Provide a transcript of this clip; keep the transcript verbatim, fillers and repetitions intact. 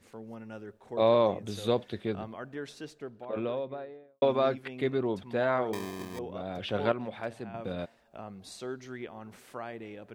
for one another corporately. اه And so بالظبط كده. um, our dear sister اللي هو Barbara بقى ايه هو بقى leaving كبر وبتاع tomorrow to go up وبقى to شغال Colton to محاسب have um, surgery on Friday up